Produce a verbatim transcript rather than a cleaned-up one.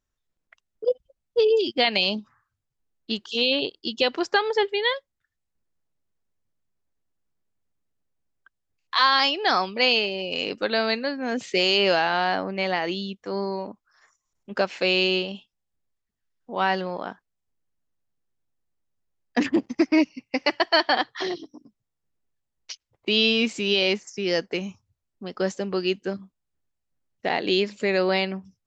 Y gané. ¿Y qué, y qué apostamos al final? Ay, no, hombre, por lo menos no sé, va un heladito, un café o algo, va. Sí, sí es, fíjate, me cuesta un poquito salir, pero bueno.